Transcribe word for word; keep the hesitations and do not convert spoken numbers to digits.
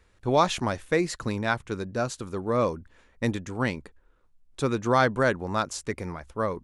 to wash my face clean after the dust of the road, and to drink, so the dry bread will not stick in my throat.